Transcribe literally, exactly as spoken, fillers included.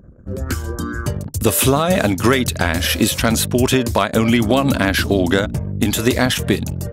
The fly and grate ash is transported by only one ash auger into the ash bin.